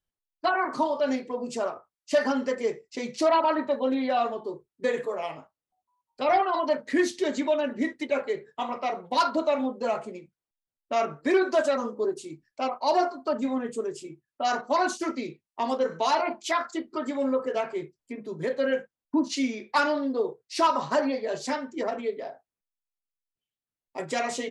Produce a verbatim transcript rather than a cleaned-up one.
কারোর ক্ষমতা নেই প্রভু ছাড়া সেখান থেকে সেই চোরাবালিতে গলিয়ে যাওয়ার মতো বের করে আনা। কারণ আমাদের খ্রিস্টীয় জীবনের ভিত্তিটাকে আমরা তার বাধ্যতার মধ্যে রাখিনি, তার বিরুদ্ধাচরণ করেছি, তার অবাধ্যতা জীবনে চলেছি। তার ফলশ্রুতি আমাদের বাইরের চাকচিক্য জীবন লোকে দেখে, কিন্তু ভেতরের খুশি আনন্দ সব হারিয়ে যায়, শান্তি হারিয়ে যায়। আর যারা সেই